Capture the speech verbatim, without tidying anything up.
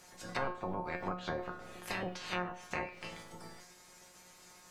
Absolutely, it looks safer. Fantastic.